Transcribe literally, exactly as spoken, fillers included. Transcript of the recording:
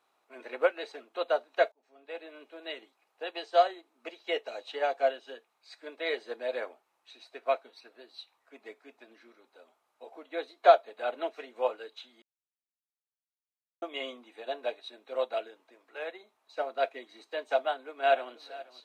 Întrebările sunt tot atâtea cufundări în întuneric. Trebuie să ai bricheta aceea care să scânteieze mereu și să te facă să vezi cât de cât în jurul tău. O curiozitate, dar nu frivolă, ci nu mi-e indiferent dacă sunt rod al întâmplării sau dacă existența mea în lume are un sens.